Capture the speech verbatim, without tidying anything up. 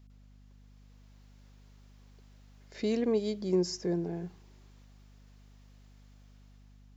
фильм единственная